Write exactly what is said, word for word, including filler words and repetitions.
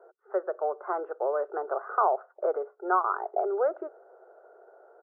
physical, tangible, whereas mental health, it is not. And where do you